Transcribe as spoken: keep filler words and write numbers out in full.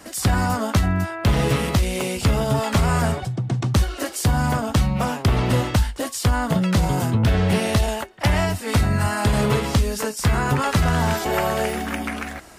It's summer, baby, you're mine. It's summer, oh, it's summer, yeah. Every night with you's the time of my life.